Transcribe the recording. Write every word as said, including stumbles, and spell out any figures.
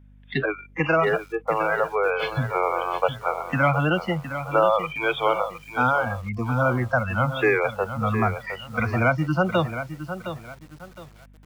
¿Qué, ¿qué trabajas? De esta manera pues no, no pasa nada. ¿Qué trabajas de noche? ¿Qué trabajas de no, noche? No, eso bueno. Ah, y te puedes dormir tarde, ¿no? Sí, bastante. Normal. Sí, bastante. ¿Pero celebraste tu santo? ¿Celebraste tu santo? ¿Celebraste tu santo?